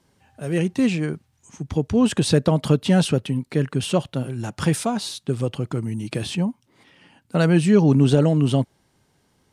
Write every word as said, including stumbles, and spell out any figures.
La vérité, je vous propose que cet entretien soit en quelque sorte la préface de votre communication, dans la mesure où nous allons nous en